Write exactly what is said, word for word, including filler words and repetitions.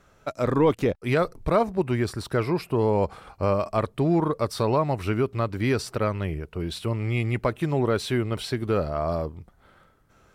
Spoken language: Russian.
роке. Я прав буду, если скажу, что э, Артур Ацаламов живет на две страны. То есть он не, не покинул Россию навсегда, а...